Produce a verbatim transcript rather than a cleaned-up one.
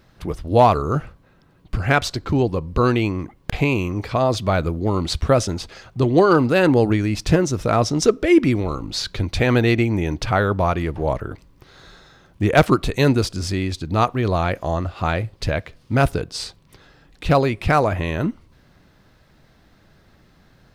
with water, perhaps to cool the burning pain caused by the worm's presence. The worm then will release tens of thousands of baby worms, contaminating the entire body of water. The effort to end this disease did not rely on high-tech methods. Kelly Callahan,